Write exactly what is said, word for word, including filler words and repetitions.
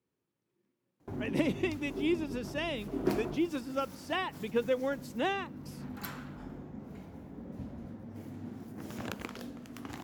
Right? They think that Jesus is saying that Jesus is upset because there weren't snacks.